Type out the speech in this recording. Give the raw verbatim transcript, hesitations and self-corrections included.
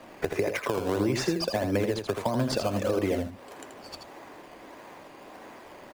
the theatrical releases and Magus performance on the Odeon.